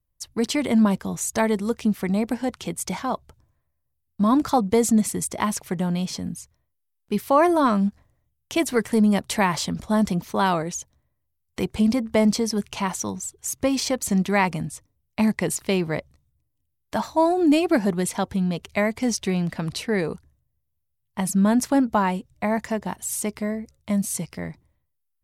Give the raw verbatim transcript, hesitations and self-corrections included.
Richard and Michael started looking for neighborhood kids to help. Mom called businesses to ask for donations. Before long, kids were cleaning up trash and planting flowers. They painted benches with castles, spaceships, and dragons, Erica's favorite. The whole neighborhood was helping make Erica's dream come true. As months went by, Erica got sicker and sicker.